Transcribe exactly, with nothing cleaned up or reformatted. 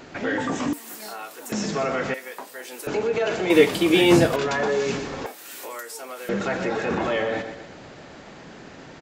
Uh, but this is one of our favorite versions. I think we got it from either Kevin, O'Reilly, or some other eclectic fiddle player.